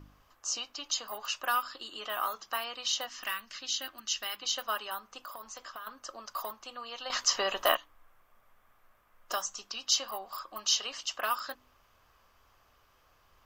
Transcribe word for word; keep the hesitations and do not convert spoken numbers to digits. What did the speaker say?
die süddeutsche Hochsprache in ihrer altbayerischen, fränkischen und schwäbischen Variante konsequent und kontinuierlich zu fördern. Dass die deutsche Hoch- und Schriftsprache